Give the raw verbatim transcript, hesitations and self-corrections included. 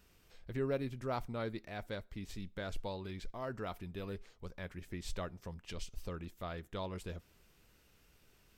If you're ready to draft now, the F F P C Best Ball Leagues are drafting daily with entry fees starting from just thirty-five dollars. They have